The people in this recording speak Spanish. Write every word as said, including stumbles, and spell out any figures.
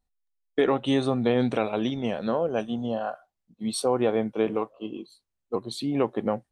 Pero aquí es donde entra la línea, ¿no? La línea divisoria de entre lo que es, lo que sí y lo que no.